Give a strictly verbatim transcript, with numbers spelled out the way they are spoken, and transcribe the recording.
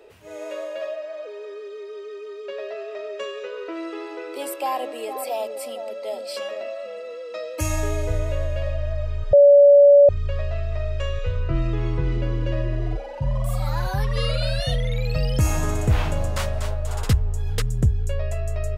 This gotta be a tag team production.